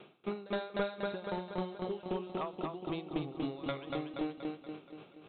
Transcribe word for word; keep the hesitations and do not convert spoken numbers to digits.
الأرض منهم